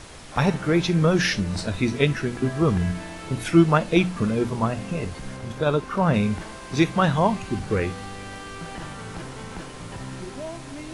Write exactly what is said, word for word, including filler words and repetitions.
I had great emotions at his entering the room, and threw my apron over my head, and fell a-crying, as if my heart would break.